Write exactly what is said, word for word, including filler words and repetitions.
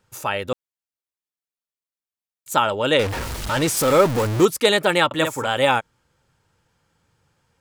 फायदो चाळवले आनी सरळ बंडूच केलें तांणी आपल्या फुडाऱ्याक.